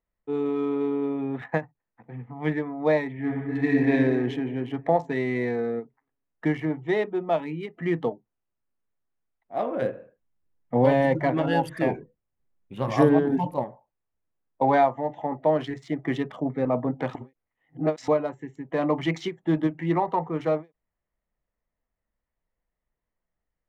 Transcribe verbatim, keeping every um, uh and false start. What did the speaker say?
Heu, oui, ouais, je je je je je pense et heu, que je vais me marier plus tôt. Ah ouais? Oh, tu Ouais, veux te carrément mariage frère. tôt? Genre avant Je trente ans? Ouais, avant trente ans, j'estime que j'ai trouvé la bonne personne. Donc voilà, c'est c'était un objectif de depuis longtemps que j'avais.